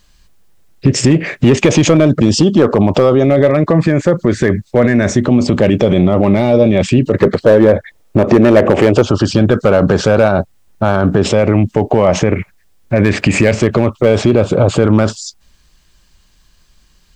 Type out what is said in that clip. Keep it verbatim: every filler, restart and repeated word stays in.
Sí, sí, y es que así son al principio, como todavía no agarran confianza, pues se ponen así como su carita de no hago nada ni así, porque pues todavía no tienen la confianza suficiente para empezar a, a empezar un poco a hacer, a desquiciarse, ¿cómo se puede decir? A, a hacer más